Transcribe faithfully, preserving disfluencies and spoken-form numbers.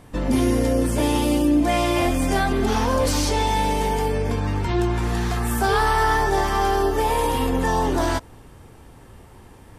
Moving with the motion, following the light.